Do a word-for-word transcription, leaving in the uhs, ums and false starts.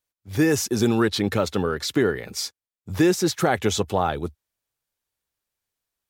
This is enriching customer experience. This is Tractor Supply with